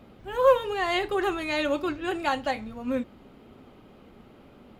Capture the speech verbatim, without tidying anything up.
แล้วกูทำไงกูทำยังไงหรือว่ากูเลื่อนงานแต่งดีวะมึง